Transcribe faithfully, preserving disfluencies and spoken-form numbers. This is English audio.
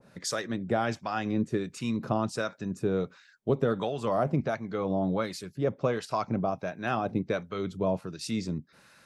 excitement, guys buying into the team concept, into what their goals are, I think that can go a long way. So if you have players talking about that now, I think that bodes well for the season.